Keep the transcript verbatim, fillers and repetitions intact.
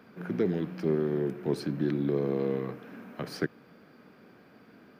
Cât de mult uh, posibil uh, ar se